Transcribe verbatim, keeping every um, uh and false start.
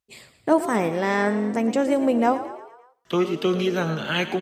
đâu phải là dành cho riêng mình đâu. Tôi thì tôi nghĩ rằng ai cũng